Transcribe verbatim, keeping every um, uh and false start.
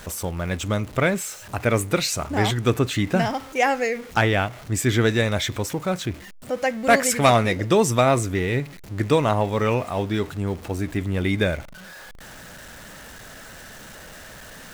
Som Management Press. A teraz drž sa. No. Vieš, kto to číta? No, ja viem. A ja. Myslíš, že vedia aj naši poslucháči? No, tak budú tak schválne. Kto z vás vie, kto nahovoril audioknihu Pozitívne líder?